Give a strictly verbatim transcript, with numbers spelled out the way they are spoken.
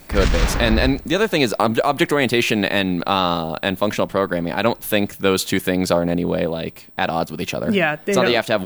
code base. And and the other thing is ob- object orientation and uh, and functional programming. I don't think those two things are in any way like at odds with each other. Yeah, it's not that you have to have